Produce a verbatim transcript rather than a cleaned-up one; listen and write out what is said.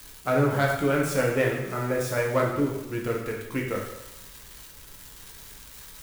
I don't have to answer them unless I want to, retorted Creaker.